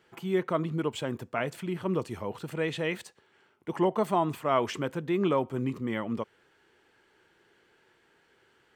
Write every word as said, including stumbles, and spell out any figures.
Kier kan niet meer op zijn tapijt vliegen omdat hij hoogtevrees heeft. De klokken van vrouw Schmetterding lopen niet meer omdat...